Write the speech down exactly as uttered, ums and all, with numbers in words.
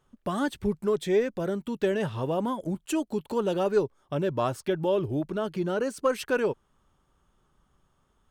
પાંચ ફૂટનો છે પરંતુ તેણે હવામાં ઊંચો કૂદકો લગાવ્યો અને બાસ્કેટબોલ હૂપના કિનારે સ્પર્શ કર્યો.